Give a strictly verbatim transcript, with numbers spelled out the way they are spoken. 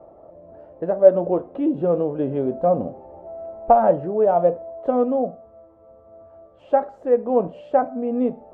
Et ça fait nous contre qui j'en nous voulons gérer tant nous. Pas jouer avec tant nous. Chaque seconde, chaque minute,